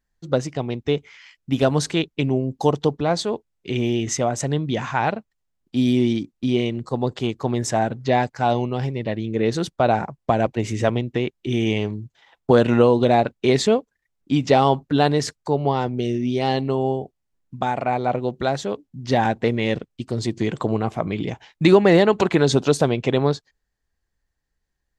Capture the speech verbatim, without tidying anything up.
Básicamente, digamos que en un corto plazo eh, se basan en viajar y, y en como que comenzar ya cada uno a generar ingresos para, para precisamente em, poder lograr eso. Y ya planes como a mediano barra largo plazo, ya tener y constituir como una familia. Digo mediano porque nosotros también queremos